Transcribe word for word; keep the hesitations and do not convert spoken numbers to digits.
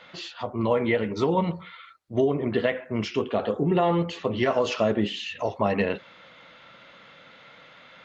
Ich habe einen neunjährigen Sohn, wohne im direkten Stuttgarter Umland. Von hier aus schreibe ich auch meine